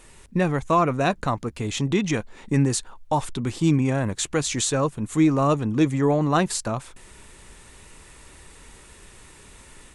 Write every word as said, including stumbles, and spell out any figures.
Never thought of that complication, did you, in this off to Bohemia and express yourself and free love and live your own life stuff?